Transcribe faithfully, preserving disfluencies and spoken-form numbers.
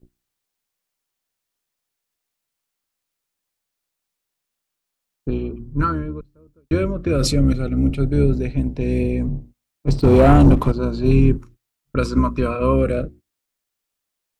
Sí, no, a mí me gusta. auto- Yo de motivación me salen muchos videos de gente estudiando, cosas así, frases motivadoras.